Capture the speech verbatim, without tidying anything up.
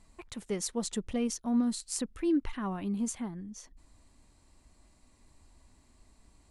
The effect of this was to place almost supreme power in his hands.